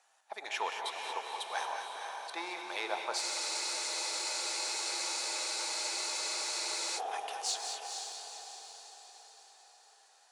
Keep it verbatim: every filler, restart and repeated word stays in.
Having assured himself that all was well, Steve made up a blankets.